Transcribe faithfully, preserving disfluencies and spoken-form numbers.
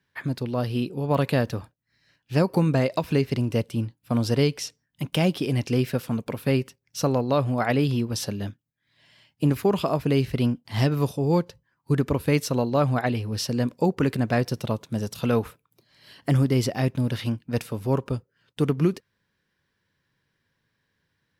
Rahmatullahi wa barakatuh. Welkom bij aflevering dertien van onze reeks Een kijkje in het leven van de profeet sallallahu alayhi wasallam. In de vorige aflevering hebben we gehoord hoe de profeet sallallahu alayhi wasallam openlijk naar buiten trad met het geloof. En hoe deze uitnodiging werd verworpen door de bloed